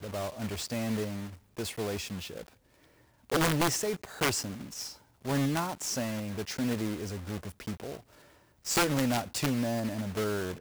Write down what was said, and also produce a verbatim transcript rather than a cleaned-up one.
about understanding this relationship. But when we say persons, we're not saying the Trinity is a group of people. Certainly not two men and a bird